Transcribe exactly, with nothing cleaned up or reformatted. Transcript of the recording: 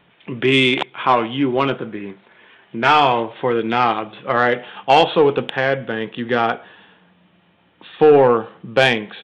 be how you want it to be. Now for the knobs. All right. Also with the pad bank, you got four banks.